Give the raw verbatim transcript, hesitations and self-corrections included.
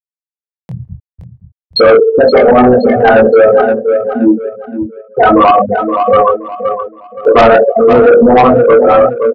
So second one has uh, camera, camera, the product a little bit more, but uh,